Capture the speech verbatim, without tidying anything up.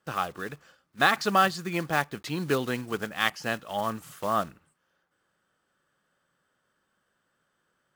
the hybrid, maximizes the impact of team building with an accent on fun.